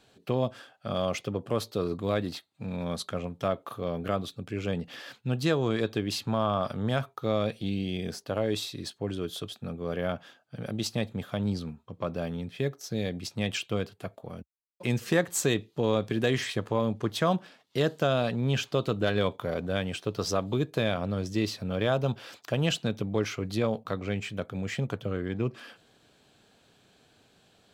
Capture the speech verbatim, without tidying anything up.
то, чтобы просто сгладить, скажем так, градус напряжения. Но делаю это весьма мягко и стараюсь использовать, собственно говоря, объяснять механизм попадания инфекции, объяснять, что это такое. Инфекции, передающиеся половым путем, это не что-то далекое, да, не что-то забытое, оно здесь, оно рядом. Конечно, это больше удел как женщин, так и мужчин, которые ведут